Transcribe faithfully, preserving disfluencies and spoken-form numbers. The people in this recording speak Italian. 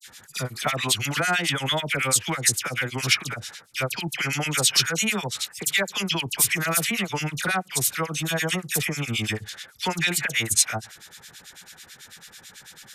Carlo Muraglio, un'opera sua che è stata riconosciuta da tutto il mondo associativo e che ha condotto fino alla fine con un tratto straordinariamente femminile, con delicatezza.